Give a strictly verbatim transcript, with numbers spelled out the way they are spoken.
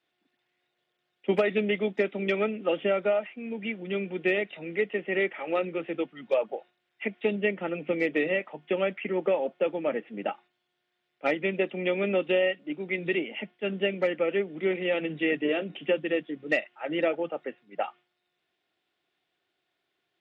조 바이든 미국 대통령은 러시아가 핵무기 운영부대의 경계체제를 강화한 것에도 불구하고 핵전쟁 가능성에 대해 걱정할 필요가 없다고 말했습니다. 바이든 대통령은 어제 미국인들이 핵전쟁 발발을 우려해야 하는지에 대한 기자들의 질문에 아니라고 답했습니다.